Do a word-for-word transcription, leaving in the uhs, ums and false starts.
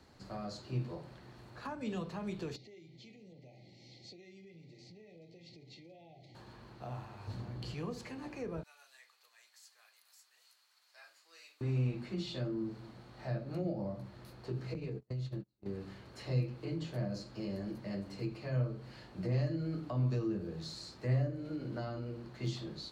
God's people. 神の民として生きるのだ。それゆえにですね、私たちはあ気をつけなければならないことがいくつかありますね。We Christians have more to pay attention to, take interest in, and take care of than unbelievers, than non-Christians.